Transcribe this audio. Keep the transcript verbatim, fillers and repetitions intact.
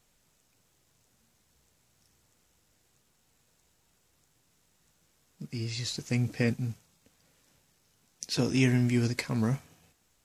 The easiest thing painting. So that you're in view of the camera.